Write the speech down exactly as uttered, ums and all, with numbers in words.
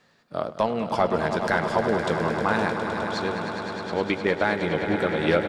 ต้องคอยบริหารจัดการข้อมูลจำนวนมากซึ่งเพราะว่า Big Data จริงๆเราพูดกันมาเยอะ